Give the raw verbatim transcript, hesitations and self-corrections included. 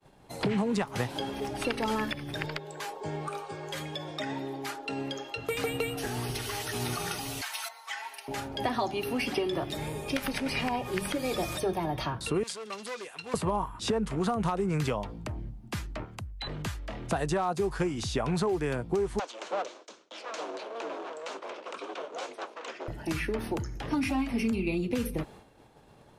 通通假呗。卸妆啦。但好皮肤是真的，这次出差一系列的就带了它，随时能做脸部 S P A。先涂上它的凝胶，在家就可以享受的贵妇几色了。 很舒服，抗衰可是女人一辈子的。